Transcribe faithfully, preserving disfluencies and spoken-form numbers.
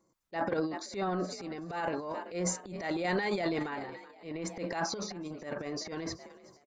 La producción, sin embargo, es italiana y alemana, en este caso sin intervenciones